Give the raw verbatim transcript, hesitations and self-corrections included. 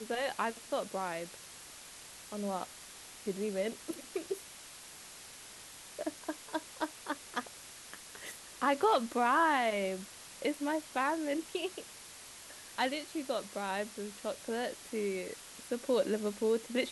Is that it? I've got a bribe. On what? Did we win? I got bribed. It's my family. I literally got bribed with chocolate to support Liverpool, to literally